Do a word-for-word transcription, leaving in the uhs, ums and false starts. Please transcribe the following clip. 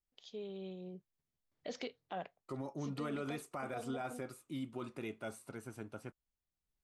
que es que, a ver, Como si un te duelo de digo espadas, cómo, cómo- láseres y volteretas trescientos sesenta.